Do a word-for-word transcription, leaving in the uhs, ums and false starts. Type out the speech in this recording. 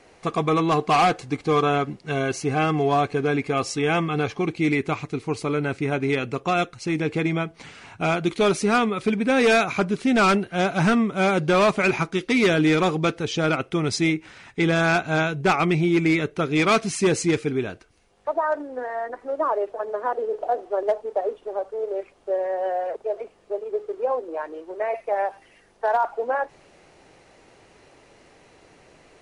تقبل الله طاعات دكتورة سهام وكذلك الصيام. أنا أشكرك لإتاحة الفرصة لنا في هذه الدقائق سيدة الكريمة. دكتورة سهام، في البداية حدثينا عن أهم الدوافع الحقيقية لرغبة الشارع التونسي إلى دعمه للتغييرات السياسية في البلاد. طبعا نحن نعرف أن هذه الأزمة التي تعيشها تونس هي ليست جديدة اليوم، يعني هناك تراكمات